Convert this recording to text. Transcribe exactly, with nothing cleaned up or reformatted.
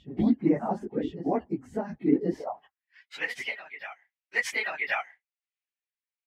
deeply and ask the question, what exactly is sound? So let's take our guitar. Let's take our guitar.